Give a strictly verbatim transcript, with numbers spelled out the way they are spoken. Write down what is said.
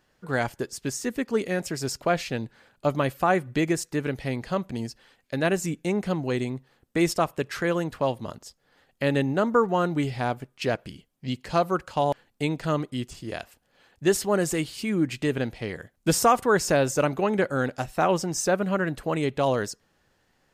graph that specifically answers this question of my five biggest dividend-paying companies, and that is the income weighting based off the trailing twelve months. And in number one, we have J E P I, the Covered Call Income E T F. This one is a huge dividend payer. The software says that I'm going to earn one thousand seven hundred twenty-eight dollars